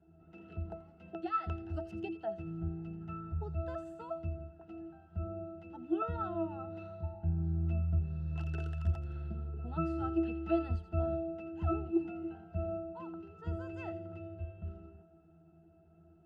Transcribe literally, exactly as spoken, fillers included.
야, 그거 죽겠다. 어땠어? 아, 몰라. 공학수 하기 백 배는 쉽다. 어, 최수진.